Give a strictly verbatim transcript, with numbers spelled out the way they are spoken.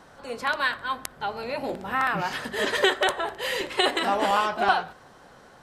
ตื่นเช้ามาเอ้าเราไม่ห่มผ้าวะเราว่า